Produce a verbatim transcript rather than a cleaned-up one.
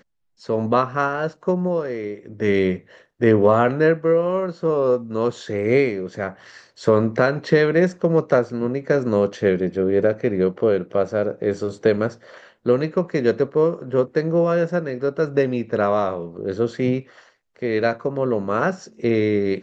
Son bajadas como de, de, de Warner Bros. O no sé, o sea, son tan chéveres como tan únicas, no chéveres. Yo hubiera querido poder pasar esos temas. Lo único que yo te puedo, yo tengo varias anécdotas de mi trabajo, eso sí, que era como lo más. Eh,